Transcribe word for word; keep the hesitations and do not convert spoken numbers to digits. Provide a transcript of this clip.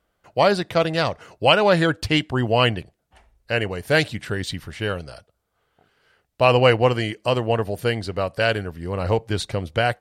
Why is it cutting out? Why do I hear tape rewinding? Anyway, thank you, Tracy, for sharing that. By the way, one of the other wonderful things about that interview, and I hope this comes back